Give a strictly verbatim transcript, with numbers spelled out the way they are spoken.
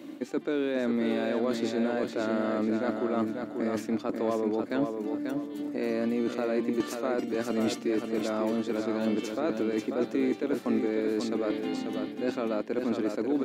אספר מהאירוע ששינה את המדינה כולה, שמחת תורה בבוקר. אני בכלל הייתי בצפת ביחד עם אשתי אצל ההורים שלה שגרים בצפת, וקיבלתי טלפון בשבת. בדרך כלל הטלפון שלי סגור